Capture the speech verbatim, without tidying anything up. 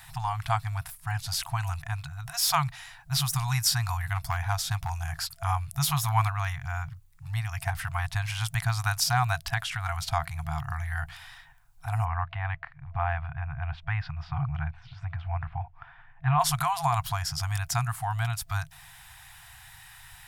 Along talking with Francis Quinlan, and uh, this song, this was the lead single. You're going to play How Simple next. Um, this was the one that really uh, immediately captured my attention just because of that sound, that texture that I was talking about earlier. I don't know, an organic vibe and, and a space in the song that I just think is wonderful. And it also goes a lot of places. I mean, it's under four minutes, but